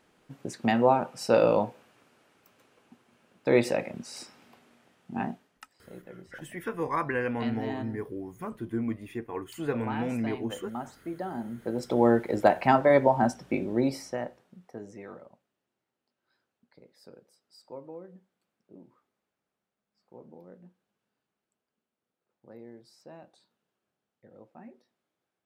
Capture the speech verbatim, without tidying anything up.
this command block. So thirty seconds. Right? Je suis favorable à l'amendement numéro vingt-deux modifié par le sous-amendement numéro soixante. What must be done for this to work is that count variable has to be reset to zero. Okay, so it's scoreboard. Ooh. Scoreboard. Players set. Hero fight.